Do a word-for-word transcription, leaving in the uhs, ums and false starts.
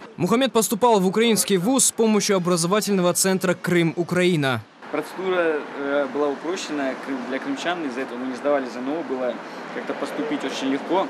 Мухаммед поступал в украинский вуз с помощью образовательного центра «Крым-Украина». Процедура была упрощенная для крымчан, из-за этого мы не сдавали ЗНО, было как-то поступить очень легко.